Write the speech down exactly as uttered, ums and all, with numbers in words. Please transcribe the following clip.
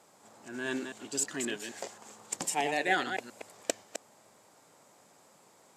And then you just kind of tie that down.